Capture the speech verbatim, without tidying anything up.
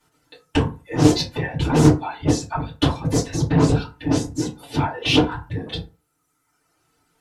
Ist, wer etwas weiß, aber trotz des besseren Wissens falsch handelt.